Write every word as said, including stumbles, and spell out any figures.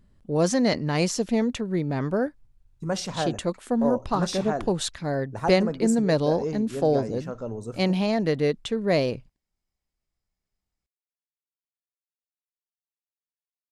Wasn't it nice of him to remember? She took from her pocket a postcard bent in the middle and folded, and handed it to Ray.